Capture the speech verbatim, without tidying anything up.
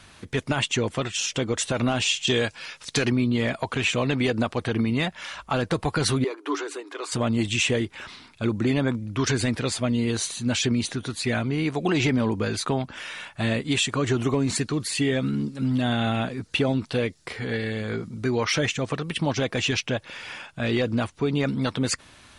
piętnaście ofert, z czego czternaście w terminie określonym, jedna po terminie, ale to pokazuje, jak duże zainteresowanie jest dzisiaj Lublinem, jak duże zainteresowanie jest naszymi instytucjami i w ogóle ziemią lubelską. Jeśli chodzi o drugą instytucję, na piątek było sześć ofert, być może jakaś jeszcze jedna wpłynie, natomiast